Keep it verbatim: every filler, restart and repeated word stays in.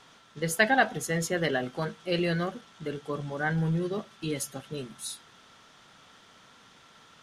Destaca la presencia del halcón Eleonor, del cormorán moñudo y estorninos.